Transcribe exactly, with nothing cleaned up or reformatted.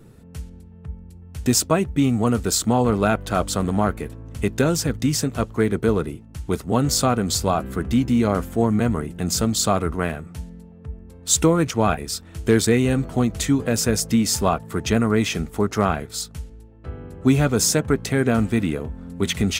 Despite being one of the smaller laptops on the market, it does have decent upgradability, with one S O D I M slot for D D R four memory and some soldered RAM. Storage-wise, there's a M dot two S S D slot for generation four drives. We have a separate teardown video, which can